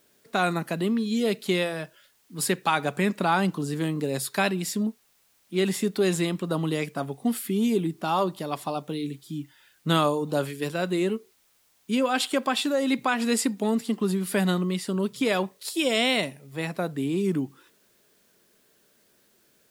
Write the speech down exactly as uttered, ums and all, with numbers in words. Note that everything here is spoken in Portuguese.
tá na academia, que é... Você paga pra entrar, inclusive é um ingresso caríssimo. E ele cita o exemplo da mulher que tava com filho e tal, que ela fala pra ele que não é o Davi verdadeiro. E eu acho que a partir daí ele parte desse ponto que inclusive o Fernando mencionou, que é o que é verdadeiro.